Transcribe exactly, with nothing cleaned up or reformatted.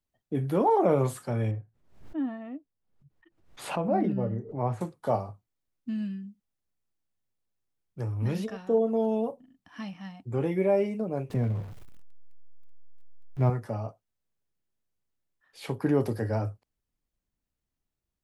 え、どうなんですかね。はい。サうバイバん。ル。まあ、そっか。うん。でも無なんか、人島のはいはい。どれぐらいの、なんていうの、なんか、食料とかが